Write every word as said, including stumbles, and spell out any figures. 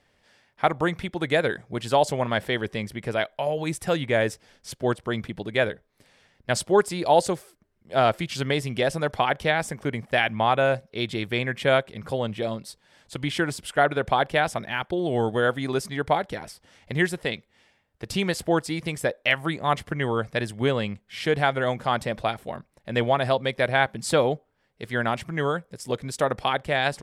How to bring people together, which is also one of my favorite things because I always tell you guys sports bring people together. Now, Sportsy also uh, features amazing guests on their podcast, including Thad Matta, A J Vaynerchuk, and Cullen Jones. So be sure to subscribe to their podcast on Apple or wherever you listen to your podcasts. And here's the thing. The team at Sportsy thinks that every entrepreneur that is willing should have their own content platform, and they want to help make that happen. So if you're an entrepreneur that's looking to start a podcast